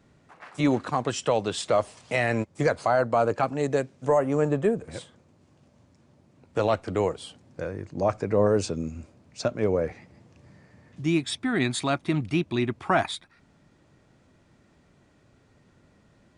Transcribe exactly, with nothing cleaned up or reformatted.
You accomplished all this stuff, and you got fired by the company that brought you in to do this. Yep. They locked the doors. They locked the doors and sent me away. The experience left him deeply depressed.